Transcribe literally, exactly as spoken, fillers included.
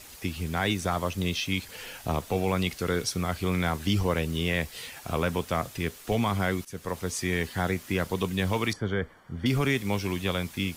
tých najzávažnejších povolaní, ktoré sú náchylné na vyhorenie, lebo tá, tie pomáhajúce profesie, charity a podobne. Hovorí sa, že vyhorieť môžu ľudia len tí,